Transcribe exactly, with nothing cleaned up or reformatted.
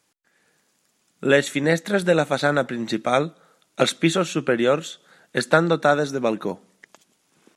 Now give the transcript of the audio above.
Les finestres de la façana principal, als pisos superiors, estan dotades de balcó.